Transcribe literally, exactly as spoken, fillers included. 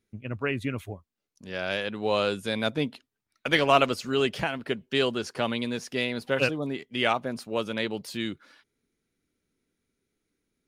in a Braves uniform. Yeah, it was. And I think I think a lot of us really kind of could feel this coming in this game, especially when the, the offense wasn't able to